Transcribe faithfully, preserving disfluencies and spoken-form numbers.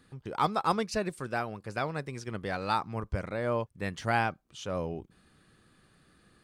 I'm I'm excited for that one because that one I think is gonna be a lot more perreo than trap. So